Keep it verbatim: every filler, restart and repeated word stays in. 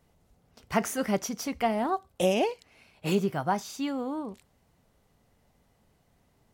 박수 같이 칠까요? 에? 에리가 왔시오.